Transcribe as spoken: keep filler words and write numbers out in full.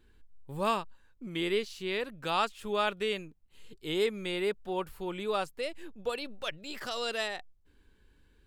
वाह्, मेरे शेयर गास छूहा 'रदे न! एह् मेरे पोर्टफोलियो आस्तै बड़ी बड्डी खबर ऐ।